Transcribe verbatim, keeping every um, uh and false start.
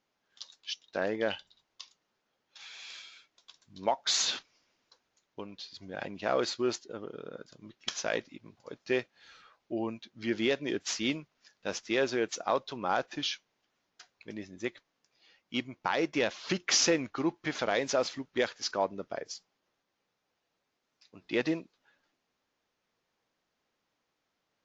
Steiger Max. Und das ist mir eigentlich auch alles Wurst, also Mitgliedszeit eben heute. Und wir werden jetzt sehen, dass der also jetzt automatisch, wenn ich es nicht sehe, eben bei der fixen Gruppe Vereinsausflug Berchtesgaden dabei ist. Und der den